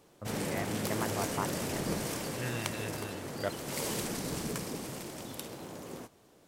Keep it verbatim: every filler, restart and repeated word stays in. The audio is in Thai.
มีแอร์มีน้ำมันวัดปั่นอืมอืมแบบ